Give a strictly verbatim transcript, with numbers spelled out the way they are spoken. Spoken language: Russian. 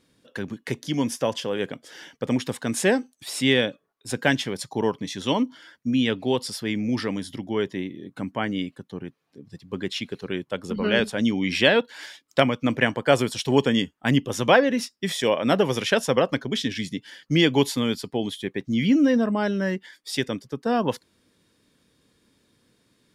как бы, каким он стал человеком. Потому что в конце все... Заканчивается курортный сезон. Мия Гот со своим мужем из другой этой компании, которые, вот эти богачи, которые так забавляются, mm-hmm. они уезжают. Там это нам прям показывается, что вот они, они позабавились, и все. А надо возвращаться обратно к обычной жизни. Мия Гот становится полностью опять невинной, нормальной. Все там та-та-та. Во